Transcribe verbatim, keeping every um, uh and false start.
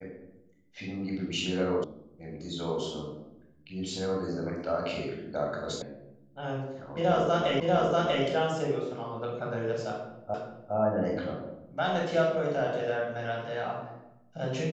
Film gibi bir şeyler olsun, ne bir dizi olsun. Gidip sinemada izlemek daha keyifli. Bir de arkadaşlar Evet. yani Biraz da ortamda. e- biraz da ekran seviyorsun anladığım kadarıyla sen. Aynen ekran. Ben de tiyatroyu tercih ederdim herhalde ya. E, Çünkü